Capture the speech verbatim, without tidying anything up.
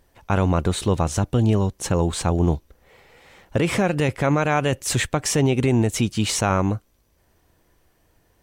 Aroma doslova zaplnilo celou saunu. Richarde, kamaráde, což pak se někdy necítíš sám?